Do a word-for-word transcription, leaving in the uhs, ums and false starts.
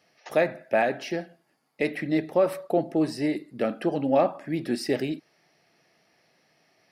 Fred Badge est une épreuve composée d'un tournoi puis de séries.